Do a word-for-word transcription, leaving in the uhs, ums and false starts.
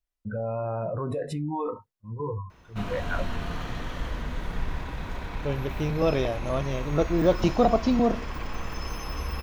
Enggak rujak cingur. Oh, enak. Rujak cingur ya namanya. Rujak cikur apa cingur?